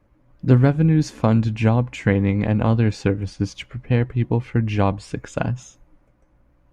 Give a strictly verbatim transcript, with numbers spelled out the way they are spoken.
The revenues fund job training and other services to prepare people for job success.